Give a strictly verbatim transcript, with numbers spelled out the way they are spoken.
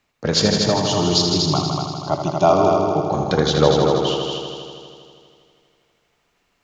Presenta un solo estigma, capitado o con tres lóbulos.